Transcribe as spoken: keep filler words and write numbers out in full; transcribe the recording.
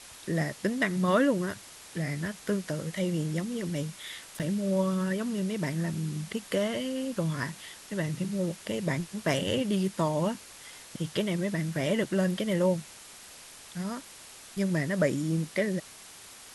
là tính năng mới luôn á, là nó tương tự thay vì giống như bạn phải mua, giống như mấy bạn làm thiết kế đồ họa, mấy bạn phải mua một cái bản vẽ digital á, thì cái này mấy bạn vẽ được lên cái này luôn đó. Nhưng mà nó bị cái